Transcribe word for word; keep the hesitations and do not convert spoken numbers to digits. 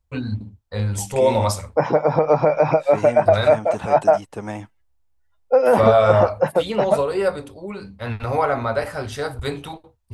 الاسطوانه اوكي. مثلا. فهمت فاهم. فهمت الحتة دي تمام. ففي نظريه بتقول ان هو لما دخل شاف بنته